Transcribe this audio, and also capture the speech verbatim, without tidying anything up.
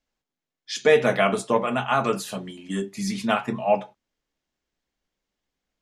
Später gab es dort eine Adelsfamilie, die sich nach dem Ort